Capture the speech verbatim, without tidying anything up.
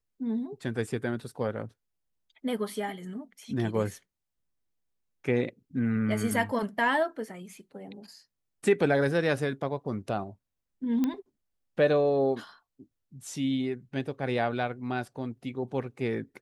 Ujú. ochenta y siete metros cuadrados. Negociables, ¿no? Si quieres. Negocio. Que, Y así se ha mm, contado, pues ahí sí podemos. sí, pues la gracia sería hacer el pago a contado. Ujú. Pero sí me tocaría hablar más contigo porque